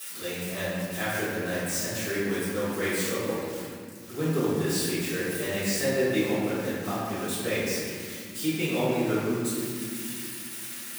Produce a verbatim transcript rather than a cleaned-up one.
and after the ninth century, with no great struggle, dwindled this feature and extended the open and popular space, keeping only the roots